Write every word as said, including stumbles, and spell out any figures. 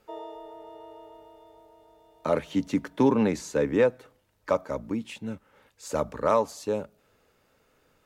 Архитектурный совет, как обычно, собрался